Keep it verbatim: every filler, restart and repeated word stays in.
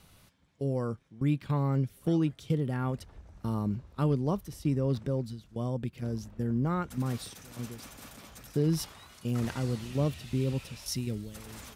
or recon, fully kitted out. Um, I would love to see those builds as well because they're not my strongest classes, and I would love to be able to see a way